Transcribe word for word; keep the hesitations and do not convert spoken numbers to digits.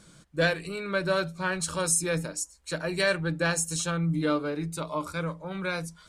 در این مداد پنج خاصیت است که اگر به دستشان بیاوری تا آخر عمرت